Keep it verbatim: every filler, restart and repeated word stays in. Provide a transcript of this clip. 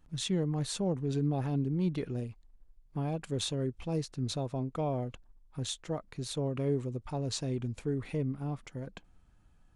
Monsieur, my sword was in my hand immediately. My adversary placed himself on guard. I struck his sword over the palisade and threw him after it.